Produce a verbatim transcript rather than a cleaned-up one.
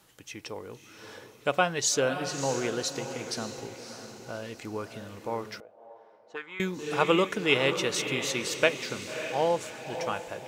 a tutorial. I found this uh, this is a more realistic example uh, if you're working in a laboratory. So if you have a look at the H S Q C spectrum of the tripeptide,